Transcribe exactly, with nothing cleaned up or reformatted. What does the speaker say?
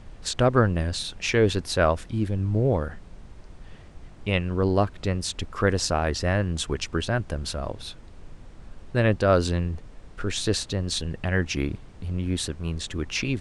Stubbornness shows itself even more in reluctance to criticize ends which present themselves than it does in persistence and energy in use of means to achieve